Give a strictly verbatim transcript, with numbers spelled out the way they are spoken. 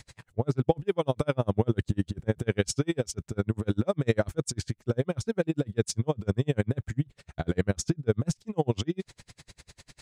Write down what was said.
Ouais, c'est le pompier volontaire en moi là, qui, qui est intéressé à cette nouvelle-là, mais en fait, c'est, c'est que la M R C Vallée de la Gatineau a donné un appui à la M R C de Masquinongé